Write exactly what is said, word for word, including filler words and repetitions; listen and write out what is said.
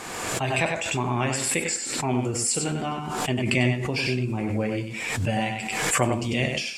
I kept my eyes fixed on the cylinder and began pushing my way back from the edge